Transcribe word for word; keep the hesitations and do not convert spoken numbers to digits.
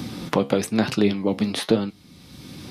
by both Natalie and Robin Stern.